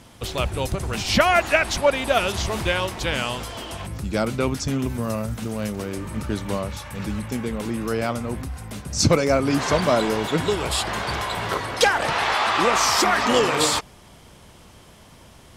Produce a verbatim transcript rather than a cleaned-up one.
Left open, Rashad, that's what he does from downtown. You got to double team LeBron, Dwayne Wade, and Chris Bosh. And do you think they're going to leave Ray Allen open? So they got to leave somebody open. Lewis. Got it! Rashard Lewis.